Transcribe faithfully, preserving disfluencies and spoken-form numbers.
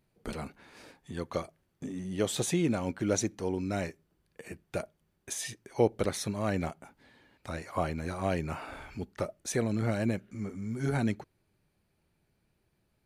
perän, joka, jossa siinä on kyllä sitten ollut näin, että oopperassa on aina, tai aina ja aina, mutta siellä on yhä enemmän, yhä niin kuin